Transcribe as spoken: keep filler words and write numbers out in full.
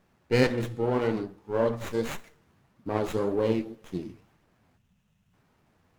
Baird was born in Grodzisk Mazowiecki.